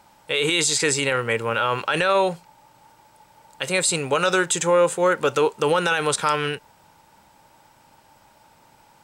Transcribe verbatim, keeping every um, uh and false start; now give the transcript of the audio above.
It's just because he never made one. Um, I know, I think I've seen one other tutorial for it, but the, the one that I most common,